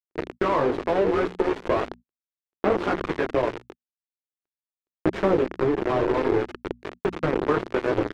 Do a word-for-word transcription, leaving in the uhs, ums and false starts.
The jar is almost full spot. I don't have to get off. We tried it for a little while longer. It's been worse than ever.